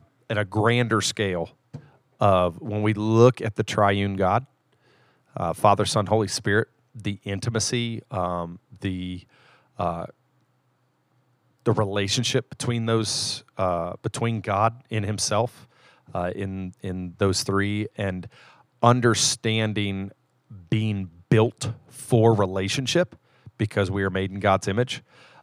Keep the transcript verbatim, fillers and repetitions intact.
at a grander scale of when we look at the triune God, uh, Father, Son, Holy Spirit, the intimacy, um, the uh, the relationship between those uh, between God in Himself, uh, in in those three, and understanding being built for relationship because we are made in God's image.